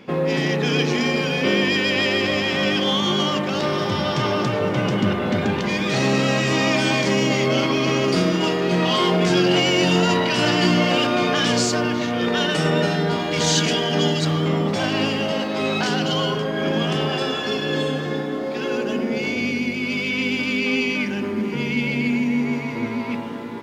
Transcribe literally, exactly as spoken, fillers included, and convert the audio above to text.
Et de jurer encore une remplir le cœur un seul chemin, et si on nous enterre, alors plus loin que la nuit, la nuit.